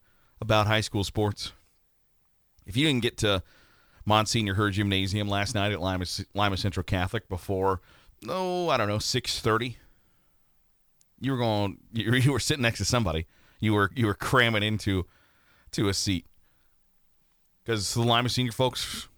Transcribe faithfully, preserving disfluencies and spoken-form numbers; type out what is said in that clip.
about high school sports. If you didn't get to Monsignor Hurd Gymnasium last night at Lima, Lima Central Catholic before, oh, I don't know, six thirty, you were going, you were, you were sitting next to somebody. You were you were cramming into to a seat. Because the Lima Senior folks